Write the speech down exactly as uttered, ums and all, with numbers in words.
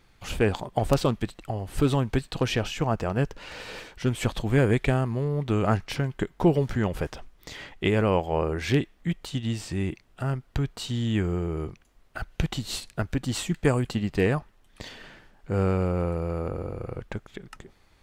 faire, en, faisant une petite, en faisant une petite recherche sur internet, je me suis retrouvé avec un monde, un chunk corrompu en fait. Et alors euh, j'ai utilisé un petit, euh, un petit, un petit super utilitaire. Euh,